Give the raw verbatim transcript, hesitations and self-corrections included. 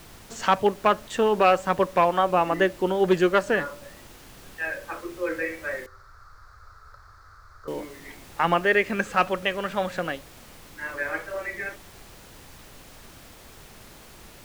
Support পাচ্ছ বা support পাও না বা আমাদের কোনো অভিযোগ আছে? তো আমাদের এখানে সাপোর্ট নিয়ে কোনো সমস্যা নাই।